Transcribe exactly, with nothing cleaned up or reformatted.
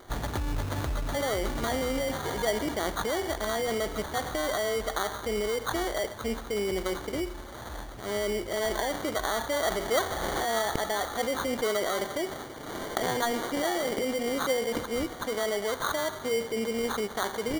Hello, my name is Randy Doctor. I am a professor of African literature at Princeton University. Um, and I'm also the author of a book uh, about publishing journal articles. And I'm here in Indonesia this week to run a workshop with Indonesian faculty